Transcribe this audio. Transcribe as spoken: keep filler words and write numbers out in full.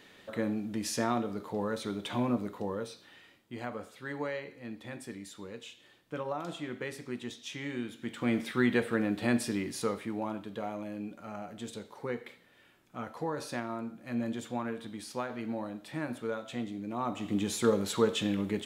And the sound of the chorus or the tone of the chorus, you have a three-way intensity switch that allows you to basically just choose between three different intensities. So if you wanted to dial in uh, just a quick uh, chorus sound and then just wanted it to be slightly more intense without changing the knobs, you can just throw the switch and it'll get